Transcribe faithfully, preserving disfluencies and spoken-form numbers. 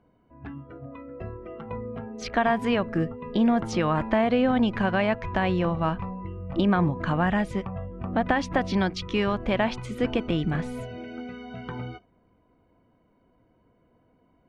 力強く命を与えるように輝く太陽は、今も変わらず私たちの地球を照らし続けています。